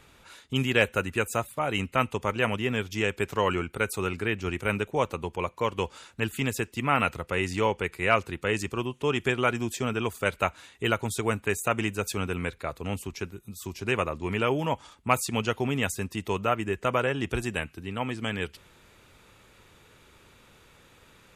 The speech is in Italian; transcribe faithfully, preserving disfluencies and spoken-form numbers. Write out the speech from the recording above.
In diretta di Piazza Affari, intanto parliamo di energia e petrolio. Il prezzo del greggio riprende quota dopo l'accordo nel fine settimana tra paesi OPEC e altri paesi produttori per la riduzione dell'offerta e la conseguente stabilizzazione del mercato. Non succede, succedeva dal duemilauno. Massimo Giacomini ha sentito Davide Tabarelli, presidente di Nomisma Energia.